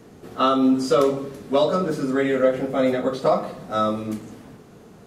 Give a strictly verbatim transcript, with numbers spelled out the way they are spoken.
Um, so, welcome. This is the Radio Direction Finding Networks talk. Um,